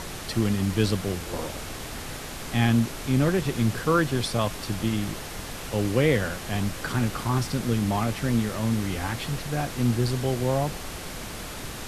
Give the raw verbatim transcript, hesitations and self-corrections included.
to an invisible world. And in order to encourage yourself to be aware and kind of constantly monitoring your own reaction to that invisible world,